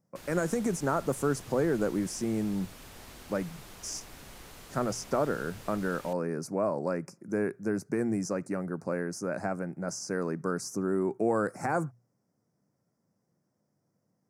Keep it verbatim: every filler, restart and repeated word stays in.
And I think it's not the first player that we've seen, like, kind of stutter under Ole as well. Like, there, there's been these, like, younger players that haven't necessarily burst through or have